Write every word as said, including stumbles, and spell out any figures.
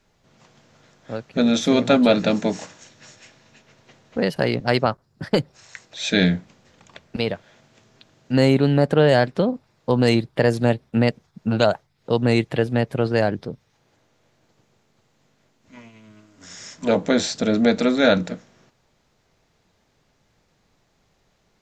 Ok, Pues no estuvo tiene tan mal muchas tampoco. vistas. Pues ahí, ahí va. Sí. Mira, medir un metro de alto o medir tres mer- met- bla, o medir tres metros de alto. No, pues tres metros de alto.